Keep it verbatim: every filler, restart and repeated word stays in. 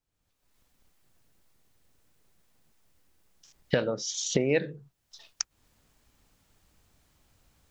चलो, शेर।